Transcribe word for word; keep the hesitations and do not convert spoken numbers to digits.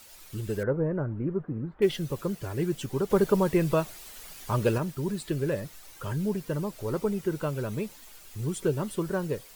இந்த தடவை நான் லீவுக்கு ஹில் ஸ்டேஷன் பக்கம் தலை வச்சு கூட படுக்க மாட்டேன்பா. அங்கெல்லாம் டூரிஸ்டுங்களை கண்மூடித்தனமா கொலை பண்ணிட்டு இருக்காங்களாமே, நியூஸ்ல எல்லாம் சொல்றாங்க.